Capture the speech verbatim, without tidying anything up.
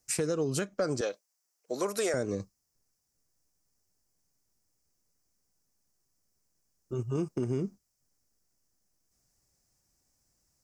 bir şeyler olacak bence. Olurdu yani. Hı hı hı. Hı.